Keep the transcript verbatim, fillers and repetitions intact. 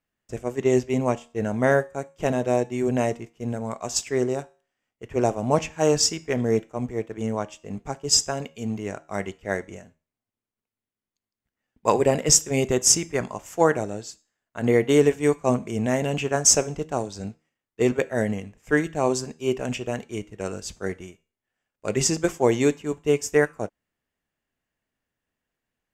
So if a video is being watched in America, Canada, the United Kingdom or Australia, it will have a much higher C P M rate compared to being watched in Pakistan, India or the Caribbean. But with an estimated C P M of four dollars and their daily view count being nine hundred seventy thousand, they'll be earning three thousand eight hundred eighty dollars per day. But this is before YouTube takes their cut.